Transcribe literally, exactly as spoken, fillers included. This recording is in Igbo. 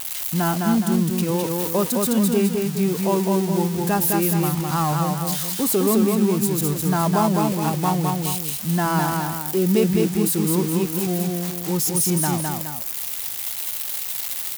na ndụ nke ọtụtụ ndị dị ọrụ ugbo gafee ma ahụ. Usoro mmiri ozuzo na-agbanwe agbanwe na-emebi usoro ịkụ osisi na